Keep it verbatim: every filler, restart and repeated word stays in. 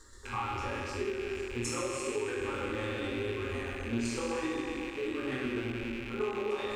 context. It, it's an old story by a man named Abraham. And the story, Abraham lived a normal life.